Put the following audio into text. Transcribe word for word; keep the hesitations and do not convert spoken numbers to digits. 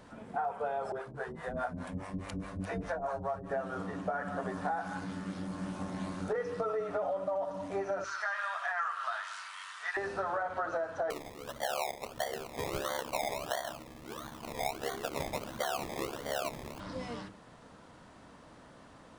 out there with the uh, detail running down his back from his hat. This, believe it or not, is a scale aeroplane. It is the representation.